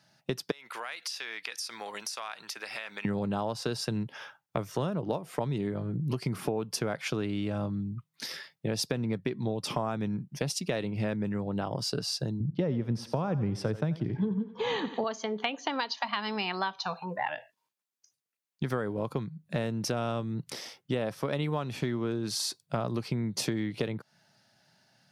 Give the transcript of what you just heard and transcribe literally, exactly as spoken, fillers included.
It's been great to get some more insight into the hair mineral analysis, and I've learned a lot from you. I'm looking forward to actually, um, you know, spending a bit more time investigating hair mineral analysis. And yeah, you've inspired me, so thank you. Awesome. Thanks so much for having me. I love talking about it. You're very welcome. And um, yeah, for anyone who was uh, looking to get in